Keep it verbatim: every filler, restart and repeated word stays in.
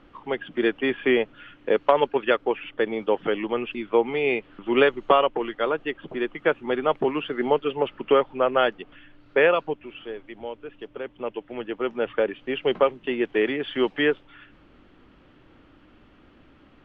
Έχουμε εξυπηρετήσει πάνω από διακόσιους πενήντα ωφελούμενους. Η δομή δουλεύει πάρα πολύ καλά και εξυπηρετεί καθημερινά πολλούς δημότες μας που το έχουν ανάγκη. Πέρα από τους δημότες, και πρέπει να το πούμε και πρέπει να ευχαριστήσουμε, υπάρχουν και οι εταιρείες οι οποίες